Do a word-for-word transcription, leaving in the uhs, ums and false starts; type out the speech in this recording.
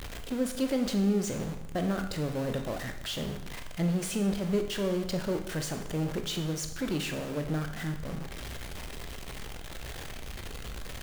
He was given to musing, but not to avoidable action, and he seemed habitually to hope for something which he was pretty sure would not happen.